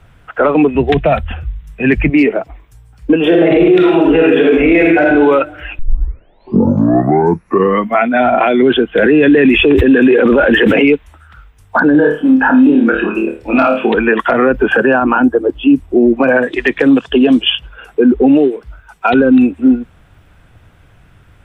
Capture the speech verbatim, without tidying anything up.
رغم الضغوطات الكبيرة من الجماهير ومن غير الجماهير أنه معناها على الوجه السريع لا لشيء إلا لإرضاء الجماهير، وإحنا ناس متحملين المسؤولية ونعرفوا أن القرارات السريعة ما عندها ما تجيب، وما إذا كان ما تقيمش الأمور على